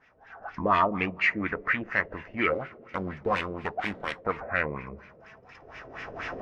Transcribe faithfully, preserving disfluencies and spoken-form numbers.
Mal made Chewie the prefect of here, and Dong the prefect of home.